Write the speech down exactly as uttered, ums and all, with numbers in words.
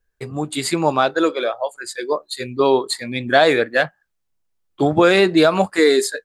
es muchísimo más de lo que le vas a ofrecer co- siendo, siendo InDriver, ¿ya? Tú puedes, digamos que